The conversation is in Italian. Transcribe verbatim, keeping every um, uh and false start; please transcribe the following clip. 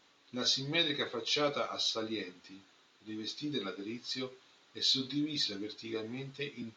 La simmetrica facciata a salienti, rivestita in laterizio, è suddivisa verticalmente in